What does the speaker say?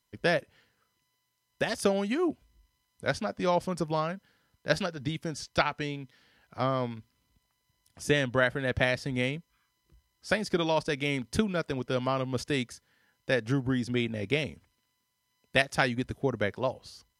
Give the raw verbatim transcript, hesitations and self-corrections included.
like that, that's on you. That's not the offensive line. That's not the defense stopping um, Sam Bradford in that passing game. Saints could have lost that game two nothing with the amount of mistakes that Drew Brees made in that game. That's how you get the quarterback loss.